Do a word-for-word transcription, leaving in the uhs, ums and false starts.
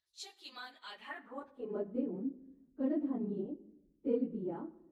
ची किमान आधारभूत किंमत देऊन कडधान्ये, तेलबिया,